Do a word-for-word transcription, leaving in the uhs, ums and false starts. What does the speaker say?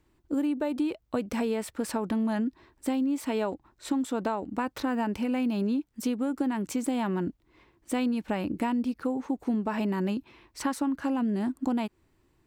ओरैबायदि अध्यादेश फोसावदोंमोन जायनि सायाव संसदआव बाथ्रा दान्थेलायनायनि जेबो गोनांथि जायामोन, जायनिफ्राय गान्धीखौ हुकुम बाहायनानै सासन खालामनो गनाय